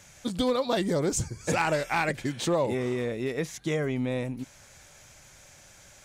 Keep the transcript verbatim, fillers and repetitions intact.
was doing. I'm like, yo, this is out of out of control. Yeah, yeah, yeah. It's scary, man.